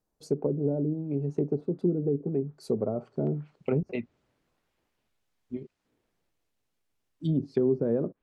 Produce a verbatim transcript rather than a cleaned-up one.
você pode usar ali em receitas futuras aí também. O que sobrar fica para receita. Isso, você usa ela